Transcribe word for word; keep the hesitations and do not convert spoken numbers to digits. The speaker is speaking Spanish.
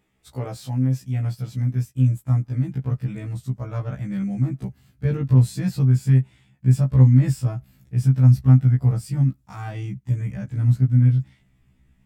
corazones y a nuestras mentes instantáneamente porque leemos su palabra en el momento. Pero el proceso de, ese, de esa promesa, ese trasplante de corazón, hay, ten, tenemos que tener